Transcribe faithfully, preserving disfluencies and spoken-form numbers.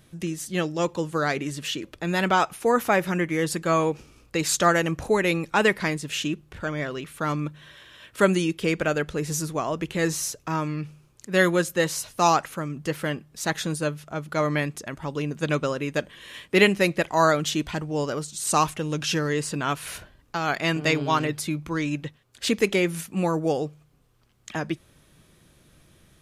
these, you know, local varieties of sheep. And then about four or five hundred years ago, they started importing other kinds of sheep, primarily from from the U K, but other places as well, because um, there was this thought from different sections of, of government and probably the nobility that they didn't think that our own sheep had wool that was soft and luxurious enough, uh, and they mm. wanted to breed sheep that gave more wool. Uh, be-